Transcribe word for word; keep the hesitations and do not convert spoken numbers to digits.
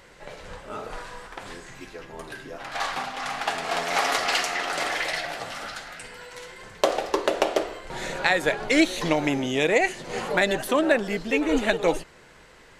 Ah, das geht ja gar nicht, ja. Also ich nominiere meinen besonderen Liebling, den Herrn Doktor